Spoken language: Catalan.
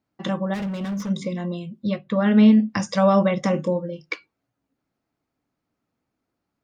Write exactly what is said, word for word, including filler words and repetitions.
regularment en funcionament i actualment es troba obert al públic.